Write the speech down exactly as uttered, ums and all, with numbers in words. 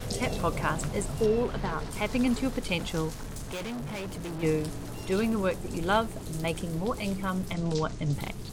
Tap Podcast is all about tapping into your potential, getting paid to be you, doing the work that you love, making more income and more impact.